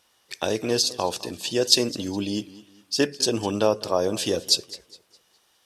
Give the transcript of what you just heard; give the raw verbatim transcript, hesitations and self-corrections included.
Ereignis auf den vierzehnten Juli siebzehnhundertdreiundvierzig.